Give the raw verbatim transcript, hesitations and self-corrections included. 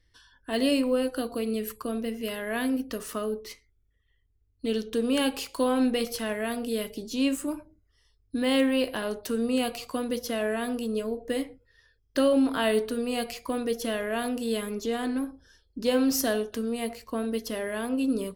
aliyoiweka kwenye vikombe vya rangi tofauti. Nilitumia kikombe cha rangi ya kijivu, Mary alitumia kikombe cha rangi nyeupe, Tom alitumia kikombe cha rangi ya njano, James alitumia kikombe cha rangi nyekundu.